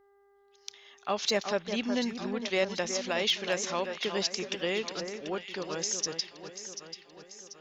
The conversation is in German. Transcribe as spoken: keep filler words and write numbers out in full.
Auf der verbliebenen Glut werden das Fleisch für das Hauptgericht gegrillt und Brot geröstet.